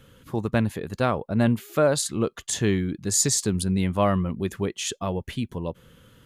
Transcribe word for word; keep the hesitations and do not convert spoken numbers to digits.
for the benefit of the doubt, and then first look to the systems and the environment with which our people are.